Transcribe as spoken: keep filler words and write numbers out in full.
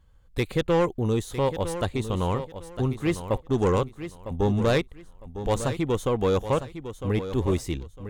তেখেতৰ ঊনৈছশ অষ্টাশী চনৰ ঊনত্ৰিশ অক্টোবৰত বোম্বাইত পঁচাশী বছৰ বয়সত মৃত্যু হৈছিল।